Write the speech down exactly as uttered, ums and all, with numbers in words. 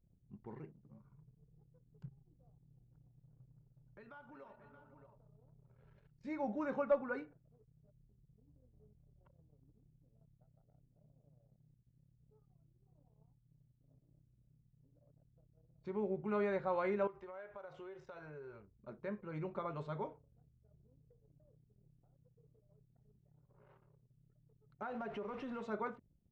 Un porrito. ¡El báculo! Sí, Goku dejó el báculo ahí. Sí, pues Goku lo había dejado ahí la última vez para subirse al, al templo y nunca más lo sacó. Ah, el Macho Roche lo sacó al